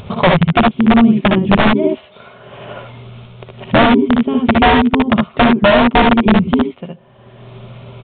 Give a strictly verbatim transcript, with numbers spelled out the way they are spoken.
facilement et ça a du relief. Oui, c'est ça, c'est uniquement parce que l'envol existe